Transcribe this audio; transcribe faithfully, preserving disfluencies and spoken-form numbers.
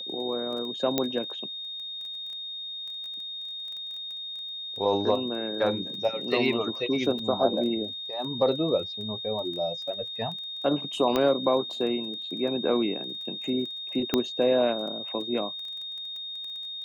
وسامويل جاكسون. والله فيلم كان ده قلت لو لي ما قلت شفتوش لي انصحك بيه. كام برضو ألفين وكام ولا سنة كام؟ ألف وتسعمية وأربعة وتسعين، بس جامد قوي يعني، كان في في تويستاية فظيعة.